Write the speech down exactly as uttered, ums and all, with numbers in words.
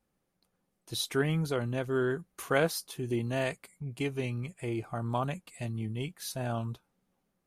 The strings are never pressed to the neck, giving a harmonic and unique sound.